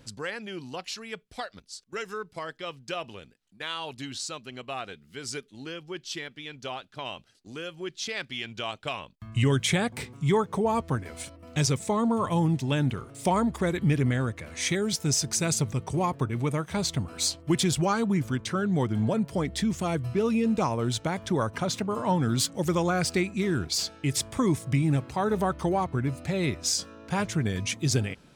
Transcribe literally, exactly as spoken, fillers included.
brand new luxury apartments. River Park of Dublin. Now do something about it. Visit live with champion dot com. live with champion dot com. Your check, your cooperative. As a farmer-owned lender, Farm Credit Mid-America shares the success of the cooperative with our customers, which is why we've returned more than one point two five billion dollars back to our customer owners over the last eight years. It's proof being a part of our cooperative pays. Patronage is an